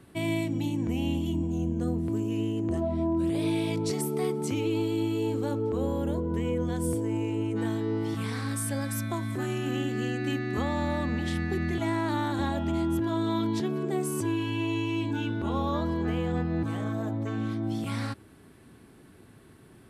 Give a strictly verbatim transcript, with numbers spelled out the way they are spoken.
Мій нині новина, пречиста діва породила сина. В яслах сповитий поміж петляти, спочив на сіні, Бог не обнятий.